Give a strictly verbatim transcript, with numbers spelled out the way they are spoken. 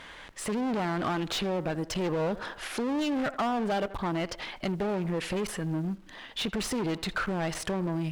sitting down on a chair by the table, flinging her arms out upon it, and burying her face in them, she proceeded to cry stormily.